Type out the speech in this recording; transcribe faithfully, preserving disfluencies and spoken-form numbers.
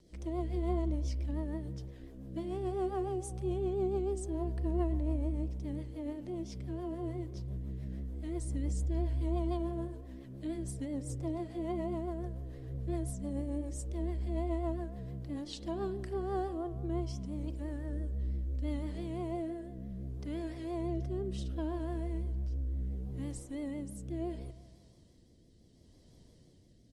Herrlichkeit, wer ist dieser König der Herrlichkeit? Es ist der Herr, es ist der Herr, es ist der Herr, der Starke und Mächtige, der Herr, der Held im Streit. Es ist der Herr.